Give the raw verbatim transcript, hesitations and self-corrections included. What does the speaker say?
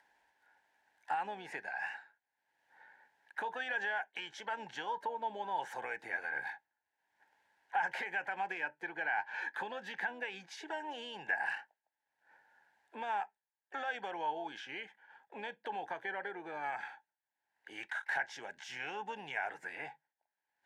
あの店だ。ここいらじゃ一番上等のものを揃えてやがる。明け方までやってるからこの時間が一番いいんだ。まあライバルは多いしネットもかけられるが行く価値は十分にあるぜ。